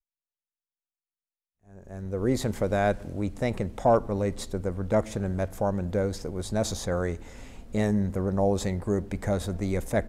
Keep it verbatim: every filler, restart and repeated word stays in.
And the reason for that, we think in part relates to the reduction in metformin dose that was necessary in the ranolazine group because of the effect